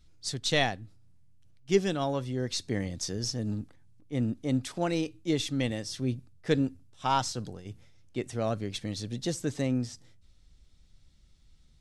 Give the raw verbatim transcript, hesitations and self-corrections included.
So Chad, given all of your experiences, and in in twenty-ish minutes, we couldn't possibly get through all of your experiences, but just the things